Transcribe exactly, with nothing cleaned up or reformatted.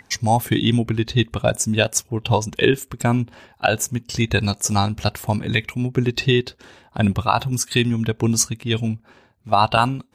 Engagement für E-Mobilität bereits im Jahr zweitausendelf begann, als Mitglied der nationalen Plattform Elektromobilität, einem Beratungsgremium der Bundesregierung, war dann